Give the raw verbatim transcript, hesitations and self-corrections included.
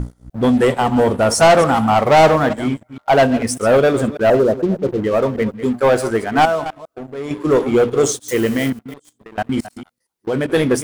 donde amordazaron, amarraron allí al administrador, a los empleados de la finca, que llevaron veintiún cabezas de ganado, un vehículo y otros elementos de la misma. Igualmente la investigación